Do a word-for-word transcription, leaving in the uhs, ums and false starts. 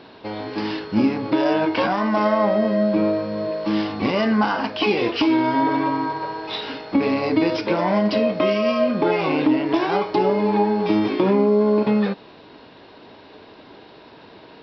You better come on in my kitchen. Babe, it's going to be raining outdoors.